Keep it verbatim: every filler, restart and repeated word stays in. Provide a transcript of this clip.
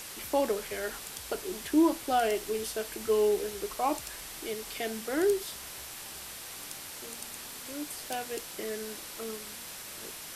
photo here. But to apply it, we just have to go in the crop in Ken Burns. Let's have it in um,